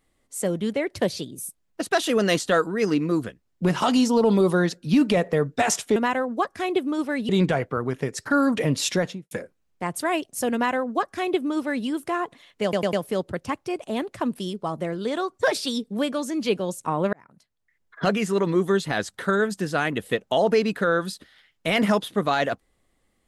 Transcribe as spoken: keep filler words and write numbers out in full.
So do their tushies. Especially when they start really moving. With Huggies Little Movers, you get their best fit no matter what kind of mover you need diaper with its curved and stretchy fit. That's right. So no matter what kind of mover you've got, they'll, they'll, they'll feel protected and comfy while their little tushy wiggles and jiggles all around. Huggies Little Movers has curves designed to fit all baby curves and helps provide a